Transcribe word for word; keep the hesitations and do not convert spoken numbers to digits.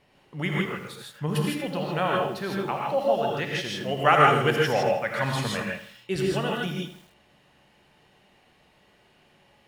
We, we most people don't know, too, alcohol addiction, or rather the withdrawal that comes from it, is one of the